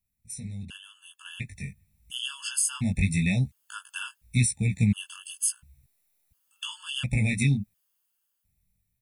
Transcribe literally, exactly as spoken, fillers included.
Самоудаленные проекты. И я уже сам определял, когда и сколько мне трудиться. Дома я проводил